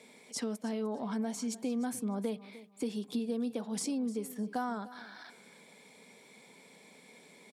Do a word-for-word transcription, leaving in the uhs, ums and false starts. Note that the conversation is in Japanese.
詳細をお話ししていますので、ぜひ聞いてみてほしいんですが、